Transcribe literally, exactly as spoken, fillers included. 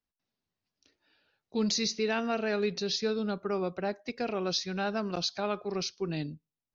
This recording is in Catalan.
Consistirà en la realització d'una prova pràctica relacionada amb l'escala corresponent.